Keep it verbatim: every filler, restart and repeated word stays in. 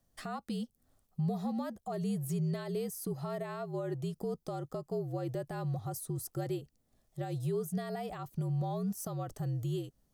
थापी मोहम्मद अली जिन्नाले सुहरावर्दीको तर्कको वैधता महसुस गरे र योजनालाई आफ्नो मौन समर्थन दिए।